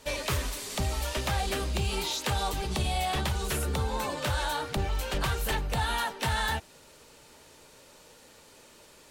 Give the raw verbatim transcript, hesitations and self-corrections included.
Полюби, чтоб не уснула от заката.